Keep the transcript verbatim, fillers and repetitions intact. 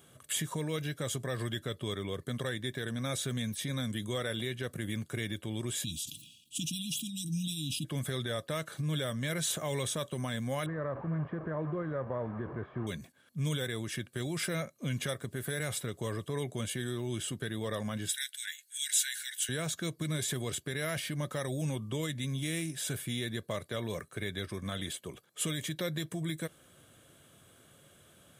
psihologic asupra judecătorilor pentru a-i determina să mențină în vigoare legea privind creditul rusesc. Socialiștilor nu le-a ieșit un fel de atac, nu le-a mers, au lăsat-o mai moale, iar acum începe al doilea val de presiuni. Nu le-a reușit pe ușă, încearcă pe fereastră cu ajutorul Consiliului Superior al Magistraturii. Vor să-i hărțuiască până se vor speria și măcar unul, doi din ei să fie de partea lor, crede jurnalistul. Solicitat de Publica